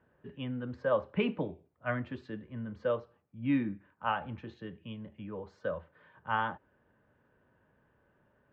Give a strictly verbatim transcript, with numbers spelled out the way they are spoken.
in themselves. People are interested in themselves. You are interested in yourself. Uh,